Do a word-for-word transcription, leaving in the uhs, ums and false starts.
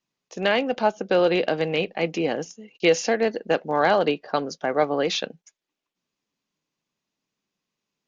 Denying the possibility of innate ideas, he asserted that morality comes by revelation.